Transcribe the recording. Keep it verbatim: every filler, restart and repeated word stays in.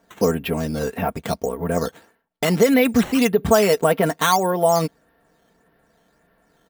or to join the happy couple or whatever. And then they proceeded to play it like an hour long.